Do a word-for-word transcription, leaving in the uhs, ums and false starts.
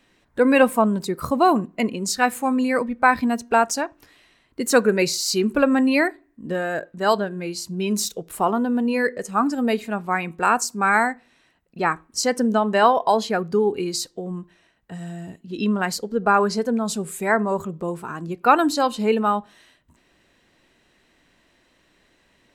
Door middel van natuurlijk gewoon een inschrijfformulier op je pagina te plaatsen. Dit is ook de meest simpele manier, de, wel de meest minst opvallende manier. Het hangt er een beetje vanaf waar je hem plaatst, maar ja, zet hem dan wel als jouw doel is om uh, je e-maillijst op te bouwen. Zet hem dan zo ver mogelijk bovenaan. Je kan hem zelfs helemaal